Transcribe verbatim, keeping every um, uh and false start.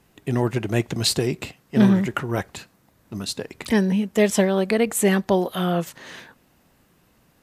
in order to make the mistake, in mm-hmm. order to correct the mistake. And he, there's a really good example of